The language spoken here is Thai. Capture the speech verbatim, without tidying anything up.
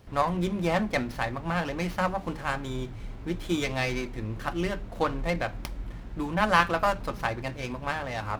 น้องยิ้มแย้มแจ่มใสมากๆเลยไม่ทราบว่าคุณทามีวิธียังไงถึงคัดเลือกคนให้แบบดูน่ารักแล้วก็สดใสเป็นกันเองมากๆเลยครับ